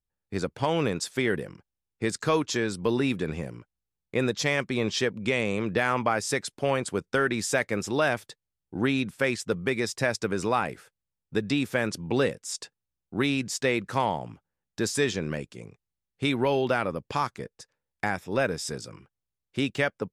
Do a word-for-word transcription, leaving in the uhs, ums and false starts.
His opponents feared him. His coaches believed in him. In the championship game, down by six points with thirty seconds left, Reed faced the biggest test of his life. The defense blitzed. Reed stayed calm. Decision-making. He rolled out of the pocket. Athleticism. He kept the